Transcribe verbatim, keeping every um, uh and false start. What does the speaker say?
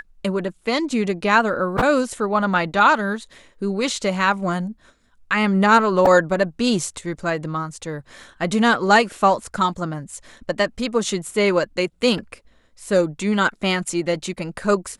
It would offend you to gather a rose for one of my daughters who wish to have one." "I am not a lord, but a beast," replied the monster. "I do not like false compliments, but that people should say what they think. So do not fancy that you can coax